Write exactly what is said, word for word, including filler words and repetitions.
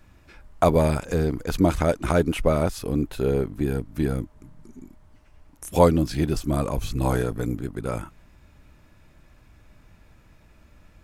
Aber äh, es macht halt einen Heidenspaß und äh, wir, wir freuen uns jedes Mal aufs Neue, wenn wir wieder